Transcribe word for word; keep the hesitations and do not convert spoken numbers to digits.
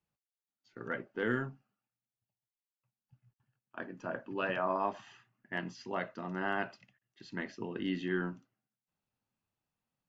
So right there, I can type lay off and select on that. Just makes it a little easier.